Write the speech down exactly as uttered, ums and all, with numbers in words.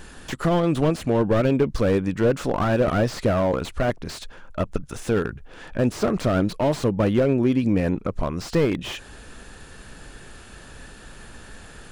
Mister Collins once more brought into play the dreadful Ida I scowl as practised up at the Third, and sometimes also by young leading men upon the stage.